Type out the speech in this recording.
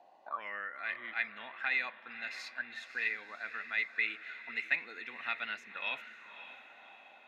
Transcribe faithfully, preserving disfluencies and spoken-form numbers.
or I, mm-hmm. I'm not high up in this industry or whatever it might be, and they think that they don't have anything to offer.